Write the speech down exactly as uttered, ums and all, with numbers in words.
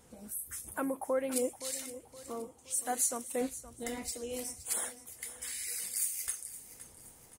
I'm recording it. Well, that's something. That actually is.